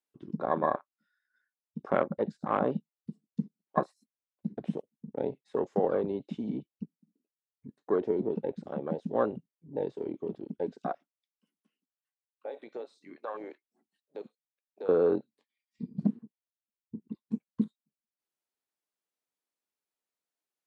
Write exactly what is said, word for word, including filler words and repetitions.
do gamma prime xi plus epsilon, right? So for any t greater or equal to xi minus one, less or equal to xi, right? Because you now you the the